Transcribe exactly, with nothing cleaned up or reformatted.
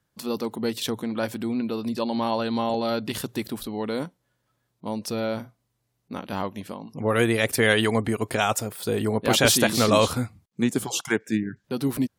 Dat we dat ook een beetje zo kunnen blijven doen. En dat het niet allemaal helemaal uh, dichtgetikt hoeft te worden. Want uh, nou, daar hou ik niet van. Dan worden we direct weer jonge bureaucraten of de jonge procestechnologen. Ja, niet te veel script hier. Dat hoeft niet.